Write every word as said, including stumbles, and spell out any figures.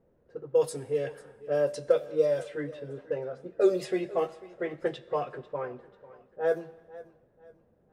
to the bottom here uh, to duct the air through to the thing. That's the only three D, part, three D printed part I can find. Um,